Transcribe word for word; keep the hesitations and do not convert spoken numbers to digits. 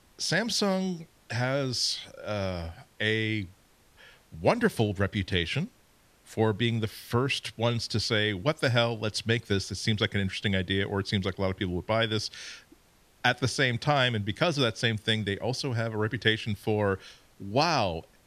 Samsung has uh, a wonderful reputation for being the first ones to say, what the hell, let's make this. This seems like an interesting idea, or it seems like a lot of people would buy this. At the same time, and because of that same thing, they also have a reputation for, wow,